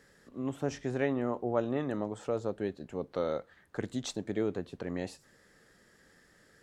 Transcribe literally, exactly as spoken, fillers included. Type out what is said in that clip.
Ну, с точки зрения увольнения могу сразу ответить. Вот критичный период эти три месяца.